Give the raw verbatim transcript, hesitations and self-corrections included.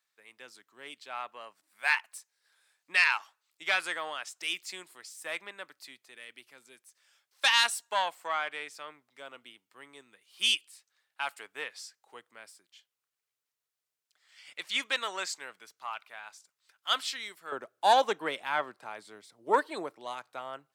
Zane does a great job of that. Now, you guys are going to want to stay tuned for segment number two today because it's Fastball Friday, so I'm going to be bringing the heat after this quick message. If you've been a listener of this podcast, I'm sure you've heard all the great advertisers working with Locked On